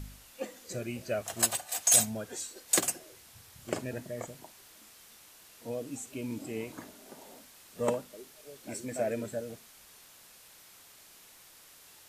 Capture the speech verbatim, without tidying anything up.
छरी, चाकू, चम्मच इसमें रखा है सर। और इसके नीचे एक ड्रॉअर, इसमें सारे मसाले